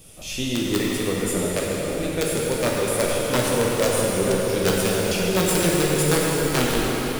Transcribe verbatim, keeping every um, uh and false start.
și direcțiilor de sănătate publică se pot adresa și finanțelor de asigurări județene. Și finanțele de